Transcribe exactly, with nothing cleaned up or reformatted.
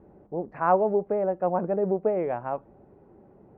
เช้าก็บุฟเฟ่แล้วกลางวันก็ได้บุฟเฟ่อีกครับ